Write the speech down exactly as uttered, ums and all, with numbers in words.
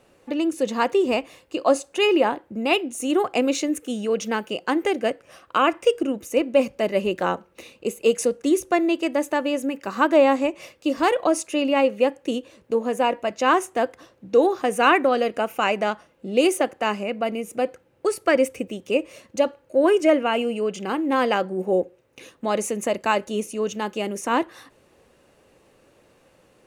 Modelling सुझाती है कि Australia net zero emissions की योजना के अंतर्गत आर्थिक रूप से बेहतर रहेगा। इस एक सौ तीस पन्ने के दस्तावेज में कहा गया है कि हर ऑस्ट्रेलियाई व्यक्ति दो हज़ार पचास तक दो हज़ार डॉलर का फायदा ले सकता है बनिस्बत उस परिस्थिति के जब कोई जलवायु योजना ना लागू हो। मॉरिसन सरकार की इस योजना के अनुसार